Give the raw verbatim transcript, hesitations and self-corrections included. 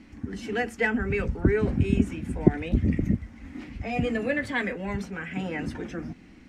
She lets down her milk real easy for me. And in the wintertime, it warms my hands, which are